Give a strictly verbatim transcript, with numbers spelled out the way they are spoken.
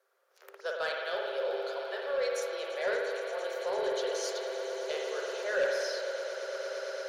The binomial commemorates the American ornithologist Edward Harris.